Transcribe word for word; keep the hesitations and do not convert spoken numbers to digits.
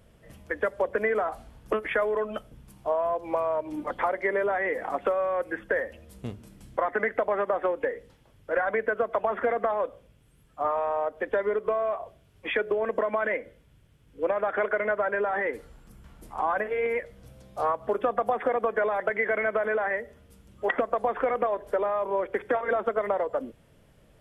त्याच्या पत्नीला पक्षावरून ठार केलेला आहे असं दिसतंय. प्राथमिक तपासात असं होतंय. तर आम्ही त्याचा तपास करत आहोत. त्याच्या विरुद्ध एकशे दोन प्रमाणे गुन्हा दाखल करण्यात आलेला आहे आणि पुढचा तपास करत आहोत. त्याला अटकही करण्यात आलेला आहे. पुढचा तपास करत आहोत. त्याला शिक्षा होईल असं करणार आहोत आम्ही.